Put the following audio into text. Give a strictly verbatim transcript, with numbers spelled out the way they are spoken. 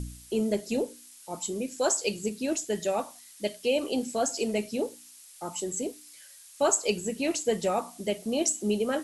in the queue. Option B, first executes the job that came in first in the queue. Option C, first executes the job that needs minimal